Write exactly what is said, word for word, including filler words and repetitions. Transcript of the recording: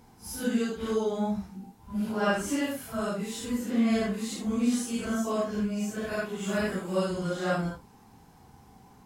студиото, Николай Василев, бивш вице-премиер, бивш икономически и транспортен министър, както и човек, ръководил държавна